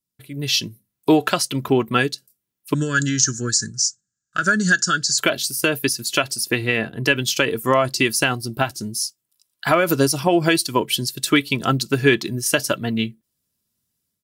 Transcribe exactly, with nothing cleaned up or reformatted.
recognition, or custom chord mode for more unusual voicings. I've only had time to scratch the surface of Stratosphere here and demonstrate a variety of sounds and patterns. However, there's a whole host of options for tweaking under the hood in the setup menu.